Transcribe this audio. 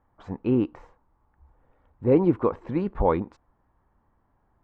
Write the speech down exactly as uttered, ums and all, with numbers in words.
It's an eighth. Then you've got three points